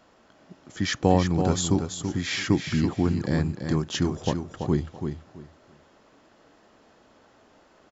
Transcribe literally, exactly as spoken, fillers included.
Fishball noodle soup, fish soup bee hoon, and Teochew Huat Kueh.